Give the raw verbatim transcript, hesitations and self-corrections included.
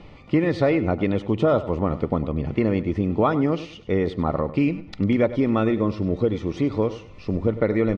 ¿Quién es Said? ¿A quién escuchas? Pues bueno, te cuento, mira, tiene veinticinco años, es marroquí, vive aquí en Madrid con su mujer y sus hijos. Su mujer perdió el